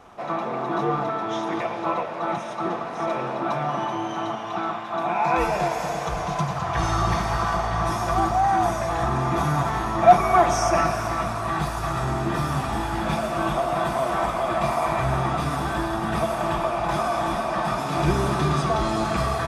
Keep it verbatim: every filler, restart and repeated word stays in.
Emerson!